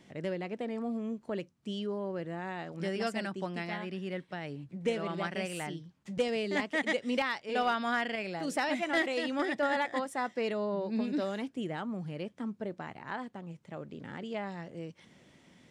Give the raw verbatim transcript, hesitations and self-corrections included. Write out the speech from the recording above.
De verdad que tenemos un colectivo, ¿verdad? Una Yo digo que nos pongan a dirigir el país. De lo vamos a arreglar. Sí. De verdad que, de, mira. Eh, lo vamos a arreglar. Tú sabes que nos reímos y toda la cosa, pero con toda honestidad, mujeres tan preparadas, tan extraordinarias, eh,